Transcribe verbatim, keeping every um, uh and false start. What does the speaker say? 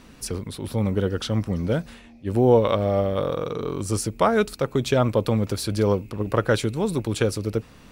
условно говоря, как шампунь, да, его э, засыпают в такой чан, потом это все дело прокачивают воздух, получается вот это